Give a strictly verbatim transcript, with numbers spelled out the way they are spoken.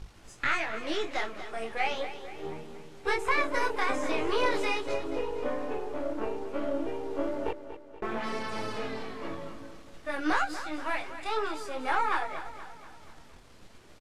I don't need them to play great. Let's have the best in music. The most important thing is to know how to